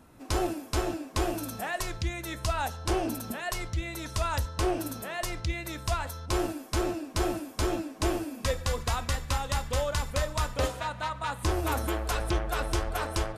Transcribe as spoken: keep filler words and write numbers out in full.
Ela empina e faz, ela empina e faz, ela empina e faz. Depois da metralhadora veio a dança da bazuca, zuca, zuca, zuca, zuca.